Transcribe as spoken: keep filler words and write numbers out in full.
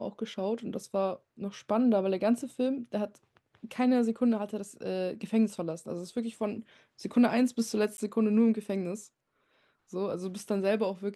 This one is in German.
auch geschaut und das war noch spannender, weil der ganze Film, der hat keine Sekunde hat er das äh, Gefängnis verlassen. Also es ist wirklich von Sekunde eins bis zur letzten Sekunde nur im Gefängnis. So, also du bist dann selber auch wirklich